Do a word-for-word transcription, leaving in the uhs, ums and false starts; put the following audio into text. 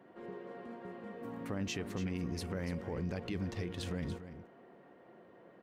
Friendship for me is very important. That give and take is very important.